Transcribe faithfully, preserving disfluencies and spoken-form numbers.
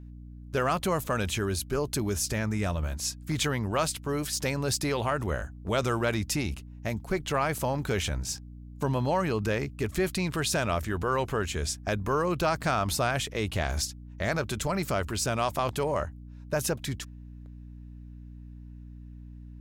Their outdoor furniture is built to withstand the elements, featuring rust-proof stainless steel hardware, weather-ready teak, and quick-dry foam cushions. For Memorial Day, get fifteen percent off your Burrow purchase at burrow dot com slash acast and up to twenty-five percent off outdoor. That's up to...